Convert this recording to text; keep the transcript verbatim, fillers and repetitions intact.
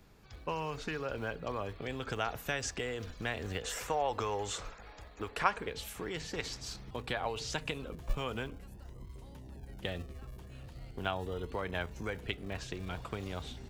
Oh, see you later, mate. Bye-bye. I mean, look at that. First game, Mertens gets four goals. Lukaku gets three assists. Okay, our second opponent. Again, Ronaldo, De Bruyne, red pick Messi, Marquinhos.